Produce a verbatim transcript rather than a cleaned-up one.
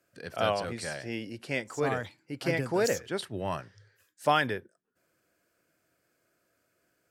if that's oh, okay. He he can't quit Sorry, it. He can't quit this. it. Just one. Find it.